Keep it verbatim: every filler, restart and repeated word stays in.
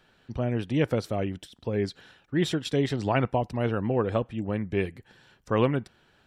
Planners, D F S value plays, research stations, lineup optimizer, and more to help you win big. For a limited